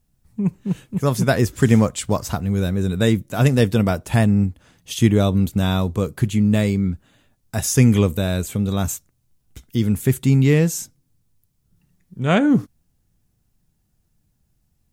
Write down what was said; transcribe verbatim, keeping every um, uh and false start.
Because obviously that is pretty much what's happening with them, isn't it? They, I think they've done about ten studio albums now, but could you name a single of theirs from the last even fifteen years? No.